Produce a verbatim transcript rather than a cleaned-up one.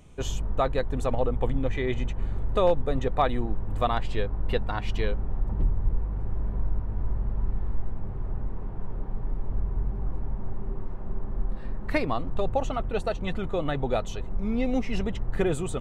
tak jak tym samochodem powinno się jeździć, to będzie palił dwanaście piętnaście. Cayman to Porsche, na które stać nie tylko najbogatszych. Nie musisz być Krezusem,